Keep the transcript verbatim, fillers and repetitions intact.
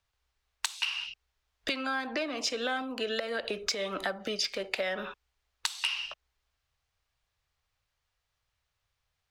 Piŋo dini cilam gilego iteng abic keken.